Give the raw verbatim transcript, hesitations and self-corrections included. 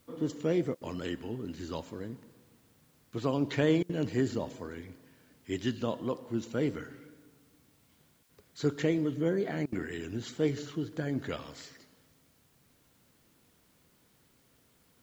put his favour on Abel and his offering, but on Cain and his offering he did not look with favour. So Cain was very angry, and his face was downcast.